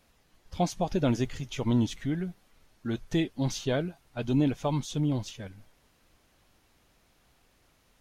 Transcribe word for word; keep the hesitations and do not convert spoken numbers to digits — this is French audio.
Transporté dans les écritures minuscules, le T oncial a donné la forme semi-onciale.